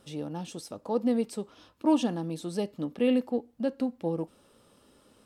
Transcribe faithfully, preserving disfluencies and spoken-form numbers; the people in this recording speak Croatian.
živi našu svakodnevicu, pruža nam izuzetnu priliku da tu poruku